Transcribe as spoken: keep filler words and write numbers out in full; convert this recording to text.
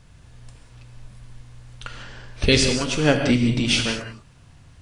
Okay, so once you have D V D shrink